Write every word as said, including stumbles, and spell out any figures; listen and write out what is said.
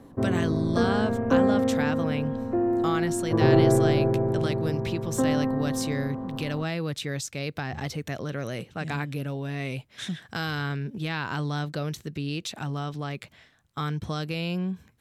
But I love, I love traveling. Honestly, that is like, like when people say like, what's your getaway? What's your escape? I, I take that literally. Like yeah. I get away. um, yeah, I love going to the beach. I love like unplugging